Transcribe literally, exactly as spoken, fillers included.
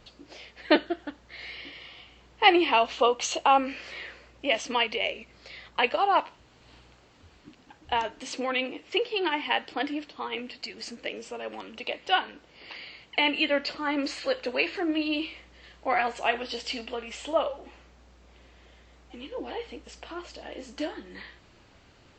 Anyhow, folks, um, yes, my day. I got up uh, this morning thinking I had plenty of time to do some things that I wanted to get done. And either time slipped away from me, or else I was just too bloody slow. And you know what? I think this pasta is done.